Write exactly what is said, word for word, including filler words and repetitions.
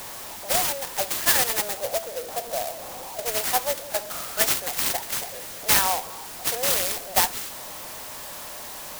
Then I turn and I'm like, well, what did they put there? And so they have like a Christmas section. Now, to me, that's